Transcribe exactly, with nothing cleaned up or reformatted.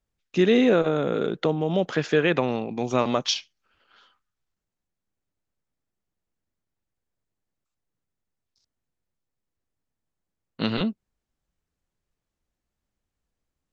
Quel est euh, ton moment préféré dans, dans un match? Mhm.